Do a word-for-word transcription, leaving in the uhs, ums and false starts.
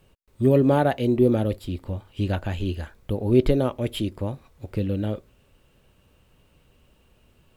Nyuol mara en dwe mar ochiko higa ka higa, to owetena ochiko okelona